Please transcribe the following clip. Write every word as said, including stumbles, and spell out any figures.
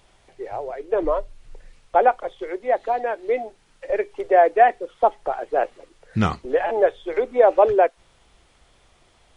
وإنما قلق السعودية كان من ارتدادات الصفقة أساسا. نعم. لأن السعودية ظلت